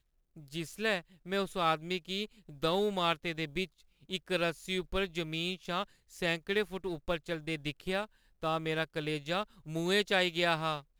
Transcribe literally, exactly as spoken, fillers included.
जिसलै में उस आदमी गी द'ऊं इमारतें दे बिच्च इक रस्सी उप्पर जमीना शा सैकड़ें फुट्ट उप्पर चलदे दिक्खेआ तां मेरा कलेजा मुहैं च आई गेआ हा।